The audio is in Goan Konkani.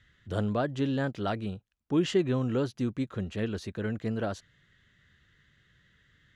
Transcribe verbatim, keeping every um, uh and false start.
धनबाद जिल्ल्यांत लागीं, पयशे घेवन लस दिवपी खंयचेंय लसीकरण केंद्र आसा?